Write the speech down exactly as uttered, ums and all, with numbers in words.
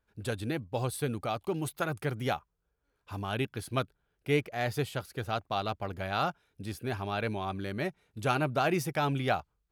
جج نے بہت سے نکات کو مسترد کر دیا۔ ہماری قسمت کہ ایک ایسے شخص کے ساتھ پالا پڑ گیا جس نے ہمارے معاملے میں جانبداری سے کام لیا۔